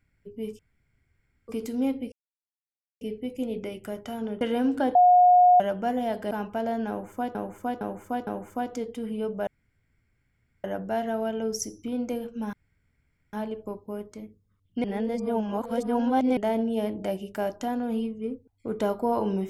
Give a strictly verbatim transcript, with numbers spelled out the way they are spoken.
Ukitumia pikipiki ni dakika tano. Teremka barabara ya Kampala na ufuate na ufuate na ufuate na ufuate tu hiyo barabara, wala usipinde mahali popote. Nenda nyumbani ndani ya dakika tano hivi utakuwa umefika.